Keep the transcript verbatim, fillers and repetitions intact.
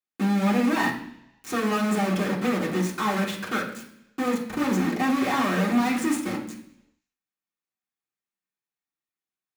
What of that? So long as I get rid of this Irish Kurt, who has poisoned every hour of my existence.